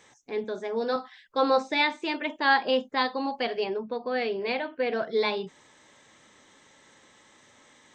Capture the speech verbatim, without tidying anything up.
Entonces uno, como sea, siempre está, está como perdiendo un poco de dinero, pero la